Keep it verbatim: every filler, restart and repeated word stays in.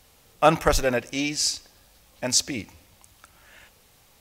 unprecedented ease and speed.